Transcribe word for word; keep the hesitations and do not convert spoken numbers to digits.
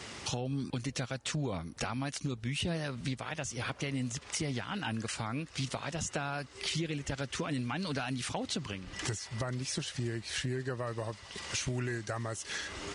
Traum und Literatur. Damals nur Bücher. Wie war das? Ihr habt ja in den siebziger Jahren angefangen. Wie war das da, queere Literatur an den Mann oder an die Frau zu bringen? Das war nicht so schwierig. Schwieriger war überhaupt Schwule damals